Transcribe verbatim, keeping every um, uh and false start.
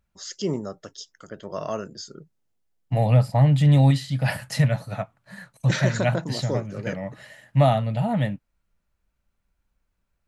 好きになったきっかけとかあるんです？もう俺は単純に美味しいからっていうのが答えになってまあしまそうですよね。うんですけど、まあ、あの、ラーメン